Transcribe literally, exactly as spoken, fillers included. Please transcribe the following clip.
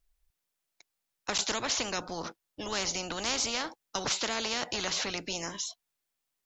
Es troba a Singapur, l'oest d'Indonèsia, Austràlia i les Filipines.